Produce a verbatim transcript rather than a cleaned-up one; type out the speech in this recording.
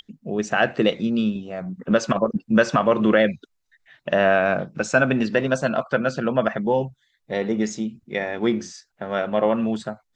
وساعات تلاقيني بسمع برضه بسمع برضه راب. آه بس انا بالنسبه لي مثلا اكتر ناس اللي هم بحبهم، آه ليجاسي، آه ويجز، آه مروان موسى.